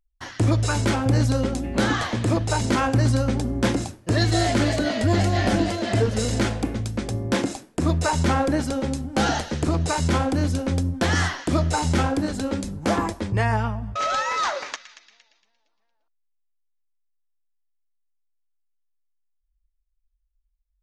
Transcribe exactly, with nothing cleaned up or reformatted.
Put back my lizard, put back my lizard, lizard, lizard, lizard, lizard, lizard. Put back my lizard, put back my lizard, put back my lizard right now.